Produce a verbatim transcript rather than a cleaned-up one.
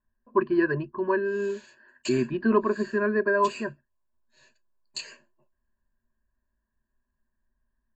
porque ya tenéis como el eh, título profesional de pedagogía.